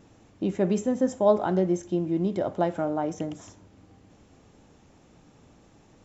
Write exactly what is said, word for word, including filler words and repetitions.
If your businesses fall under this scheme, you need to apply for a license.